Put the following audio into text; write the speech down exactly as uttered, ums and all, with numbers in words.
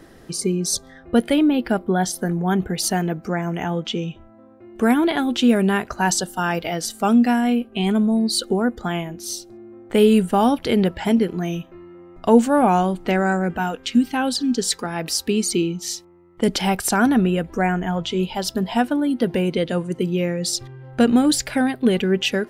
species, but they make up less than one percent of brown algae. Brown algae are not classified as fungi, animals, or plants. They evolved independently. Overall, there are about two thousand described species. The taxonomy of brown algae has been heavily debated over the years, but most current literature